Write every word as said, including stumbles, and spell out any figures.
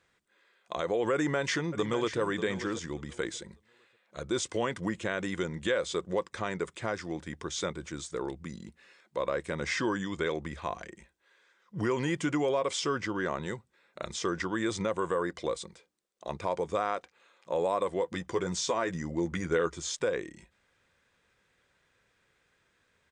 I've already mentioned the military dangers you'll be facing. At this point, we can't even guess at what kind of casualty percentages there will be, but I can assure you they'll be high. We'll need to do a lot of surgery on you, and surgery is never very pleasant. On top of that, a lot of what we put inside you will be there to stay.